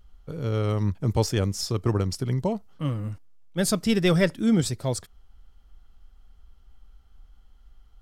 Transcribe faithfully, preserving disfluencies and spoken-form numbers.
en pasients problemstilling på. Mm. Men samtidig, det er jo helt umusikalsk.